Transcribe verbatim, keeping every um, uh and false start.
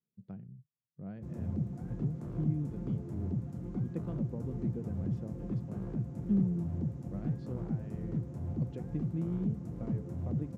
time, right? And I don't feel the need to, to take on a problem bigger than myself at this point in time, mm. right? So I objectively, by public